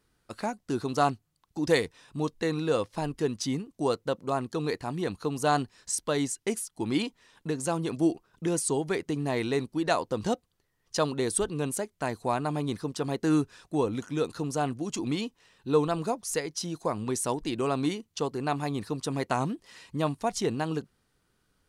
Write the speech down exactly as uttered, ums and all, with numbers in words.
khác từ không gian. Cụ thể, một tên lửa Falcon chín của tập đoàn công nghệ thám hiểm không gian SpaceX của Mỹ được giao nhiệm vụ đưa số vệ tinh này lên quỹ đạo tầm thấp. Trong đề xuất ngân sách tài khóa năm hai nghìn không trăm hai mươi tư của lực lượng không gian vũ trụ Mỹ, Lầu Năm Góc sẽ chi khoảng mười sáu tỷ đô la Mỹ cho tới năm hai nghìn không trăm hai mươi tám nhằm phát triển năng lực